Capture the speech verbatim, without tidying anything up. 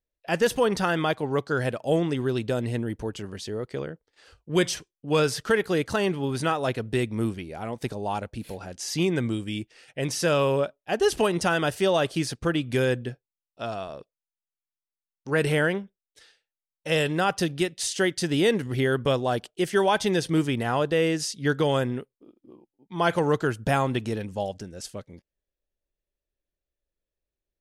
at this point in time, Michael Rooker had only really done Henry Portrait of a Serial Killer, which was critically acclaimed, but was not like a big movie. I don't think a lot of people had seen the movie. And so at this point in time, I feel like he's a pretty good uh, red herring. And not to get straight to the end here, but like if you're watching this movie nowadays, you're going, Michael Rooker's bound to get involved in this fucking.